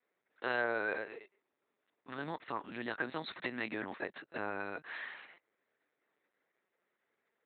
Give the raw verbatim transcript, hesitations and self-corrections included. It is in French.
Euh, vraiment, enfin, je veux dire, comme ça, on se foutait de ma gueule, en fait. Euh,